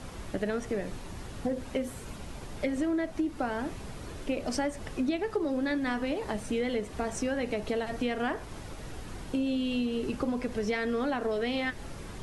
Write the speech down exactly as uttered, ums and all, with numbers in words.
La tenemos que ver. Es, es de una tipa que, o sea, es, llega como una nave así del espacio de que aquí a la Tierra y, y como que pues ya, ¿no? La rodea